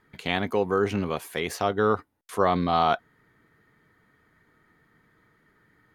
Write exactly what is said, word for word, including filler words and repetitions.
mechanical version of a face hugger from uh,